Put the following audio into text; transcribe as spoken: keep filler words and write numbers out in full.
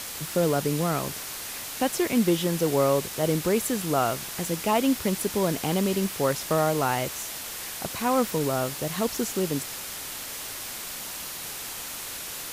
for a loving world. Fetzer envisions a world that embraces love as a guiding principle and animating force for our lives, a powerful love that helps us live in